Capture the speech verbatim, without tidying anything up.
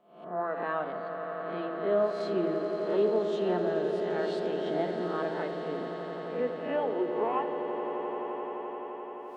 more about it. The bill to label G M Os in our state, genetically modified food. This bill was brought